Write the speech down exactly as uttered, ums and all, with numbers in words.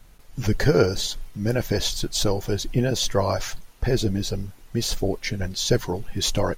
The curse manifests itself as inner strife, pessimism, misfortune and several historic